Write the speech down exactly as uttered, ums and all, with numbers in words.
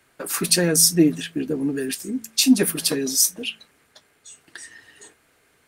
fırça yazısı değildir. Bir de bunu belirteyim. Çince fırça yazısıdır.